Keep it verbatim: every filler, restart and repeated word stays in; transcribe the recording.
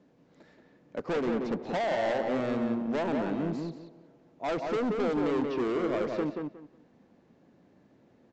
According to Paul in Romans, our sinful nature, our sinful